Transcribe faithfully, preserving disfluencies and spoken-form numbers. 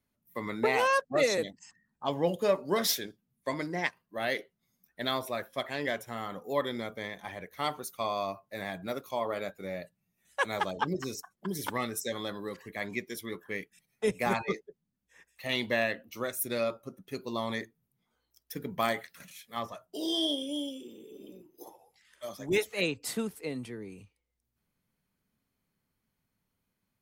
from a nap. Rushing. I woke up rushing from a nap, right? And I was like, fuck, I ain't got time to order nothing. I had a conference call and I had another call right after that. And I was like, let me just let me just run to seven eleven real quick. I can get this real quick. Got it. Came back, dressed it up, put the pickle on it, took a bite. And I was like, ooh. I was like, with a tooth injury.